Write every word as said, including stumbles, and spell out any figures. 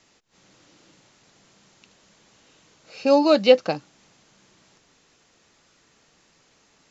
hello детка